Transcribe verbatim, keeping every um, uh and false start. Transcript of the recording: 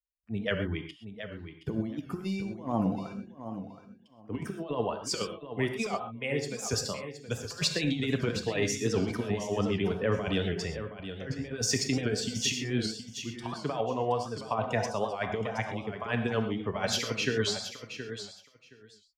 every week. Every week. The weekly one-on-one. The weekly one-on-one. So when you think about management system, the first thing you need to put in place is a weekly one-on-one meeting with everybody on your team. Everybody on your team. sixty minutes you choose. We've talked about one-on-ones in this podcast a lot. I go back and you can find them. We provide structures. Structures.